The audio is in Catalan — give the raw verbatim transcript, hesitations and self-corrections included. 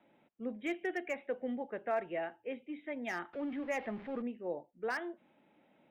L'objecte d'aquesta convocatòria és dissenyar un joguet en formigó blanc